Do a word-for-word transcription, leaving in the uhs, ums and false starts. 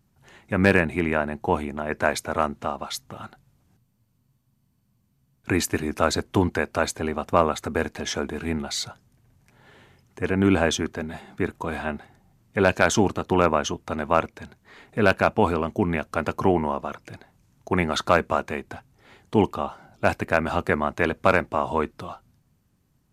ja meren hiljainen kohina etäistä rantaa vastaan. Ristiriitaiset tunteet taistelivat vallasta Bertelschöldin rinnassa. Teidän ylhäisyytenne, virkkoi hän, eläkää suurta tulevaisuuttanne varten, eläkää Pohjolan kunniakkainta kruunua varten. Kuningas kaipaa teitä. Tulkaa, lähtekäämme hakemaan teille parempaa hoitoa.